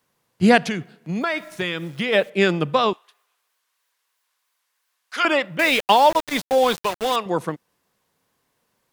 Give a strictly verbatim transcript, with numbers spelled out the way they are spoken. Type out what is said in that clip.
He had to make them get in the boat. Could it be all of these boys but one were from